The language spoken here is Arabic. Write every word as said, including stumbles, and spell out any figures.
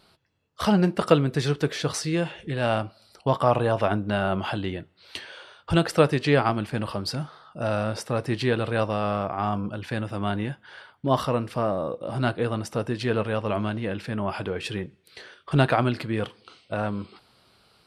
خلينا ننتقل من تجربتك الشخصية إلى واقع الرياضة عندنا محليا. هناك استراتيجية عام ألفين وخمسة، استراتيجية للرياضة عام ألفين وثمانية، مؤخرا فهناك أيضا استراتيجية للرياضة العمانية ألفين وواحد وعشرين. هناك عمل كبير